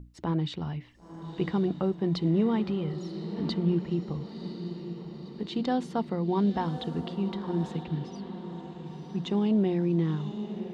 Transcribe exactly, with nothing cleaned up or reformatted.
Spanish life, becoming open to new ideas and to new people. But she does suffer one bout of acute homesickness. We join Mary now